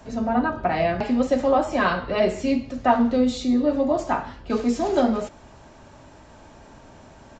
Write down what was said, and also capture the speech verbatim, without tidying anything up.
Só para na praia. Que você falou assim, ah, é, se tá no teu estilo, eu vou gostar. Que eu fui sondando.